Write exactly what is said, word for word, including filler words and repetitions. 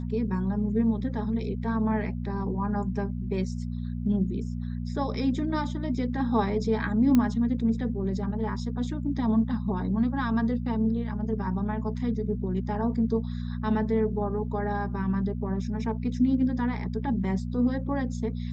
থাকে বাংলা মুভির মধ্যে, তাহলে এটা আমার একটা one of the best movies. So এই জন্য আসলে যেটা হয় যে আমিও মাঝে মাঝে, তুমি যেটা বলে যে আমাদের আশেপাশেও কিন্তু এমনটা হয়, মনে করো আমাদের ফ্যামিলির, আমাদের বাবা মার কথাই যদি বলি, তারাও কিন্তু আমাদের বড় করা বা আমাদের পড়াশোনা সবকিছু নিয়ে কিন্তু তারা এতটা ব্যস্ত হয়ে পড়েছে